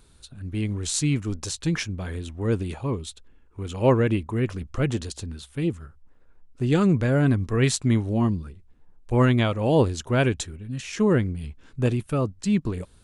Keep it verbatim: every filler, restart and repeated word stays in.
and being received with distinction by his worthy host, who was already greatly prejudiced in his favor, the young baron embraced me warmly, pouring out all his gratitude and assuring me that he felt deeply